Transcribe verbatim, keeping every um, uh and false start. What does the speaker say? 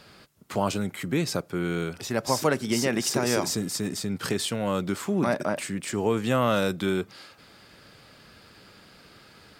pour un jeune Q B, ça peut... C'est la première fois là, qu'il gagnait à l'extérieur. C'est, c'est, c'est une pression de fou. Ouais, ouais. Tu, tu reviens de...